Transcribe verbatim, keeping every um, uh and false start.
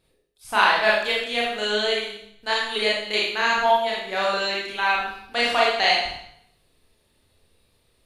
สายแบบเงียบๆเลยนั่งเรียนเด็กหน้าห้องอย่างเดียวเลยกีฬาไม่ค่อยแตะ